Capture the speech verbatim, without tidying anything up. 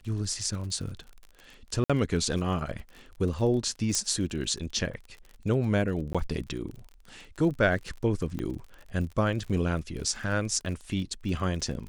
Ulysses answered, Telemachus and I will hold these suitors in check, no matter what they do. Go back, both of you, and bind Melanthius' hands and feet behind him,